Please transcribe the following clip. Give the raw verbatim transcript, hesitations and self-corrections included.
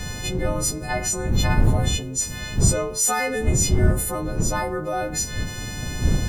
You know, some excellent chat questions. So Simon is here from the Cyberbug.